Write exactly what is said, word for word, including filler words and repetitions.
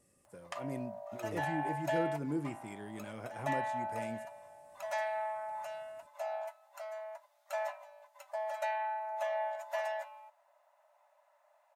though. I mean, if you if you go to the movie theater, you know, how much are you paying for?